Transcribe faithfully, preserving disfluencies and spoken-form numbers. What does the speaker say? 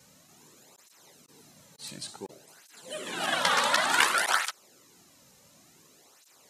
She's cool.